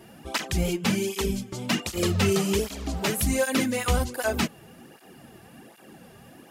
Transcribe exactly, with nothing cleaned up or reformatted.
Baby, baby, mwenzio nimewaka.